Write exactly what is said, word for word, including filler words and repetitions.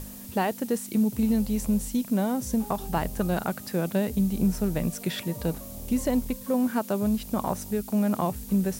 Pleite des Immobilienriesen Signa sind auch weitere Akteure in die Insolvenz geschlittert. Diese Entwicklung hat aber nicht nur Auswirkungen auf Investoren,